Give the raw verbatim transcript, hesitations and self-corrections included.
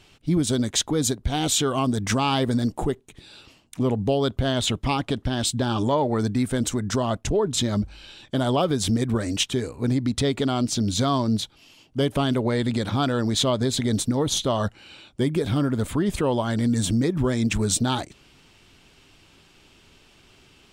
He was an exquisite passer on the drive and then quick little bullet pass or pocket pass down low where the defense would draw towards him. And I love his mid-range too. When he'd be taking on some zones, they'd find a way to get Hunter, and we saw this against North Star. They'd get Hunter to the free throw line, and his mid-range was nice.